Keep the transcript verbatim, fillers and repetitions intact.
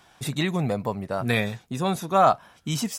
일 군 멤버입니다. 네. 이 선수가 이십